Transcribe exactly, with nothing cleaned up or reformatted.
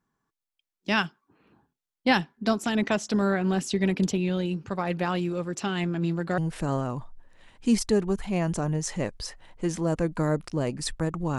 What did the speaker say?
Yeah. Yeah. Don't sign a customer unless you're going to continually provide value over time. I mean, regarding fellow, he stood with hands on his hips, his leather-garbed legs spread wide.